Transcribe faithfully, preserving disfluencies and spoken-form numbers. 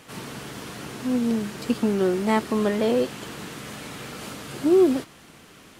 Hmm, taking a nap on my leg. Hmm.